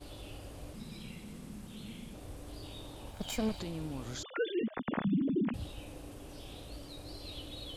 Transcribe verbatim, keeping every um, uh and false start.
Почему ты не можешь?